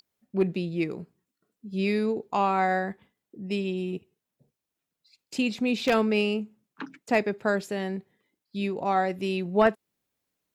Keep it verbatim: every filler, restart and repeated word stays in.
would be you. You are the teach me, show me type of person. You are the what's